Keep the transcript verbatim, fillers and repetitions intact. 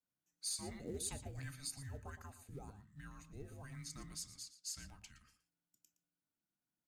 Some also believe his Leobreaker form mirrors Wolverine's nemesis, Sabretooth.